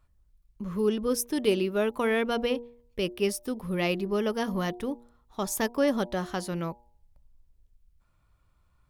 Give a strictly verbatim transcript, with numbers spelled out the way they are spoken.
ভুল বস্তু ডেলিভাৰ কৰাৰ বাবে পেকেজটো ঘূৰাই দিব লগা হোৱাটো সঁচাকৈয়ে হতাশাজনক।